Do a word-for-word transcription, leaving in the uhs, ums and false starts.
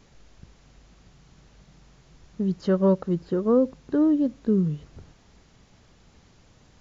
ветерок ветерок дует дует